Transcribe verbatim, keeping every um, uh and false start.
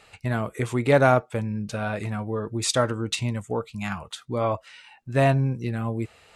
you know, if we get up and, uh, you know, we're, we start a routine of working out, well, then, you know, we